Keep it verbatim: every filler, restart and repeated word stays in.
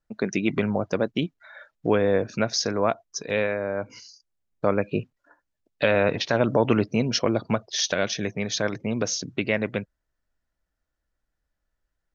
ممكن تجيب المرتبات دي، وفي نفس الوقت آه، اقول لك ايه، آه، اشتغل برضه الاثنين. مش هقول لك ما تشتغلش الاثنين، اشتغل الاثنين بس بجانب.